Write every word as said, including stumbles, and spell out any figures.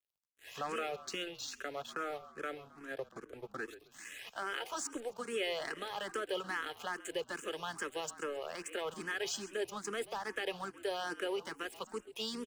Laura, cinci kamasha gram în aeroport în București. A fost cu bucurie mare, toată lumea a aflat de performanța voastră extraordinară și îți mulțumesc tare, tare mult că, uite, v-ați făcut timp